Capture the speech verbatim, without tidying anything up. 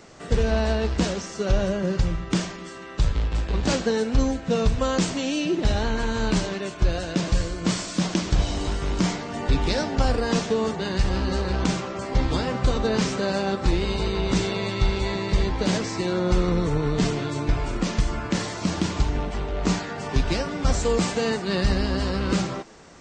Fracasar, con tal de nunca más mirar atrás. ¿Y quién va a reponer el muerto de esta habitación? ¿Y quién va a sostener